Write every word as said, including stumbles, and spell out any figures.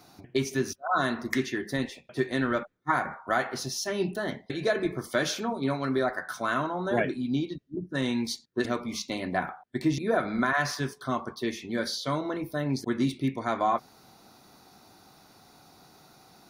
It's designed to get your attention, to interrupt the pattern, right? It's the same thing. You got to be professional. You don't want to be like a clown on there, right. But you need to do things that help you stand out because you have massive competition. You have so many things where these people have options.